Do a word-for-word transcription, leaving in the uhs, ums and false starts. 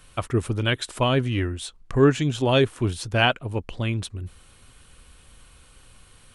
After for the next five years, Pershing's life was that of a plainsman.